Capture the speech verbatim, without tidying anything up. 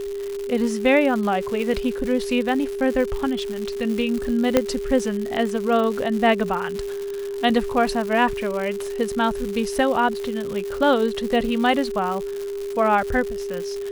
It is very unlikely that he could receive any further punishment than being committed to prison as a rogue and vagabond, and of course ever afterwards his mouth would be so obstinately closed that he might as well, for our purposes,